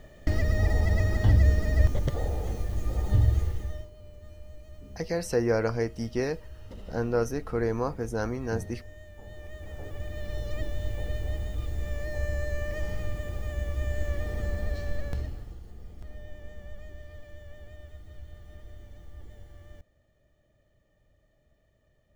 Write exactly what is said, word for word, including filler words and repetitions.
اگر سیاره‌های دیگه به اندازه کره ماه به زمین نزدیک